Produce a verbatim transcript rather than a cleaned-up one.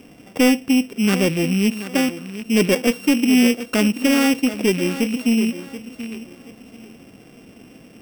Pulpit nowego miasta, nebo osobně v kanceláři klubu Zubří